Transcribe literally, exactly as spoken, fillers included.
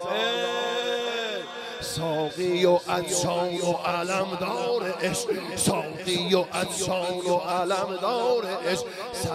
ساقی و عطشان و علمدار عشق، ساقی و عطشان و علمدار عشق.